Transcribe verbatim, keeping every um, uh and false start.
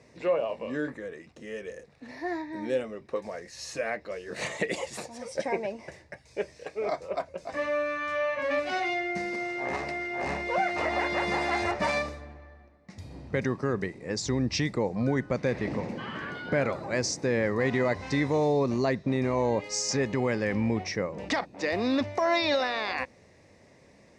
Joy Alpha. You're gonna get it. And then I'm gonna put my sack on your face. Oh, that's charming. Pedro Kirby es un chico muy patético, pero este radioactivo lightning se duele mucho. Captain Freeland!